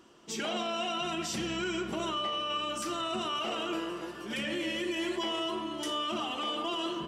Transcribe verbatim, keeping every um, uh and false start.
Çarşı pazar Leylim aman aman